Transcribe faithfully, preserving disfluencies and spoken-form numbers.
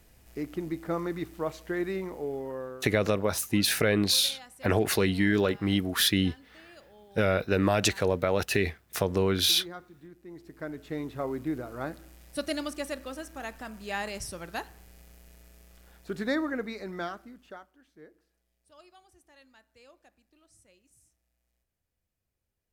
together with these friends, and hopefully you, like me, will see uh, the magical ability for those. We have to do things to kind of change how we do that, right? So tenemos que hacer cosas para cambiar eso, ¿verdad? So today we're going to be in Matthew chapter six. So hoy vamos a estar en Mateo capítulo seis.